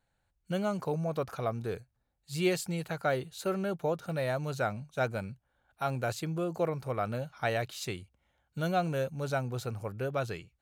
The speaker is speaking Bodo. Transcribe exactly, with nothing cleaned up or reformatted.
नों आंखौ मदद खालामदो जिएसनि थाखाय सोरनो भट होनाया मोजां जागोन आं दासिमबो गरन्थ लानो हायाखिसै नों आंनो मोजां बोसोन हरदो बाजै।